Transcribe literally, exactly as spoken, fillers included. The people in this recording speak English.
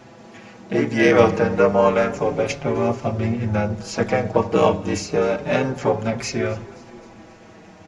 A V A will tender more land for vegetable farming in the second quarter of this year and from next year.